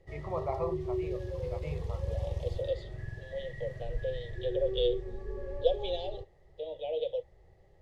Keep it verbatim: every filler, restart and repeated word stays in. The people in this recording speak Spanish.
Y es como trabajar con tus amigos, mis amigos, man. Eso es muy importante y yo creo que yo al final tengo claro que por